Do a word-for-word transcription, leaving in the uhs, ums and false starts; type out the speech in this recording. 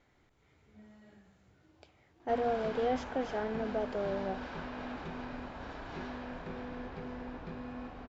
орел и решка жанна бадоева